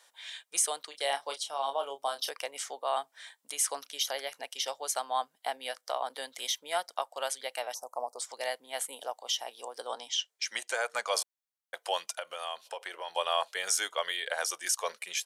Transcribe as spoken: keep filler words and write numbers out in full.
Viszont ugye, hogyha valóban csökkenni fog a diszkont kistelegyeknek is a hozama emiatt a döntés miatt, akkor az ugye kevesebb kamatot fog eredményezni lakossági oldalon is. És mit tehetnek azok, pont ebben a papírban van a pénzük, ami ehhez a diszkont